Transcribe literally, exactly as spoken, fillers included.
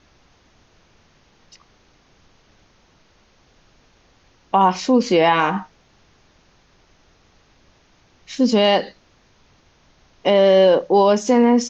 哇，数学啊，数学，呃，我现在